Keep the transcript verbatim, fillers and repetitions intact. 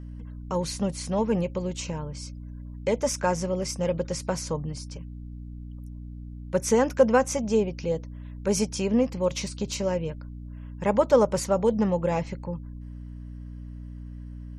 А уснуть снова не получалось. Это сказывалось на работоспособности. Пациентка двадцать девять лет, позитивный творческий человек. Работала по свободному графику.